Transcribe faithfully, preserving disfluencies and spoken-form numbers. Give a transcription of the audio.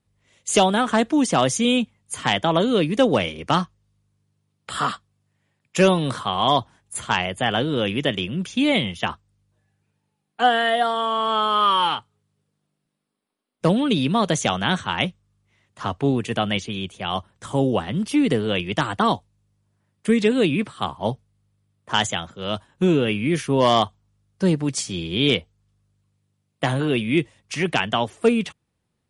小男孩不小心踩到了鳄鱼的尾巴，啪，正好踩在了鳄鱼的鳞片上。哎呀！懂礼貌的小男孩，他不知道那是一条偷玩具的鳄鱼大盗，追着鳄鱼跑。他想和鳄鱼说对不起，但鳄鱼只感到非常